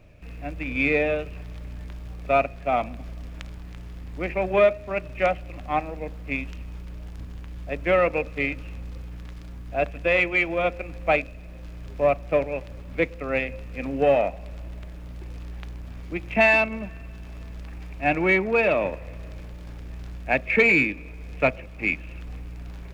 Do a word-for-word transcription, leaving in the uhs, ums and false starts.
and the years that are come, we shall work for a just and honorable peace, a durable peace, as today we work and fight for a total victory in war. We can and we will achieve such a peace.